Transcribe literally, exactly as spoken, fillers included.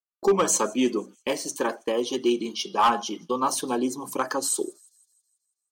Como é sabido, essa estratégia de identidade do nacionalismo fracassou.